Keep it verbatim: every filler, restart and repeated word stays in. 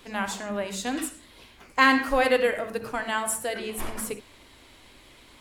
International Relations and co-editor of the Cornell Studies in Security.